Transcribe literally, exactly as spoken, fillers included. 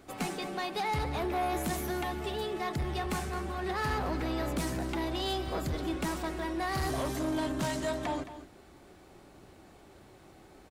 Ketmaydi endi esa surating, dardimga marham bo'lar. Oldin yozgan xatlaring hozirgi tafaqlanar. Orzular qayda qoldi?